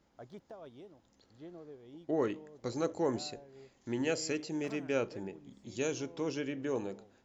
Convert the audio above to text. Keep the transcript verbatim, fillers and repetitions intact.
Ой, познакомься, меня с этими ребятами, я же тоже ребенок,